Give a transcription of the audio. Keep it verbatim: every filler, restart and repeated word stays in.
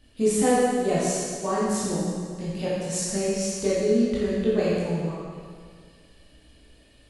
He said yes once more and kept his face steadily turned away from her.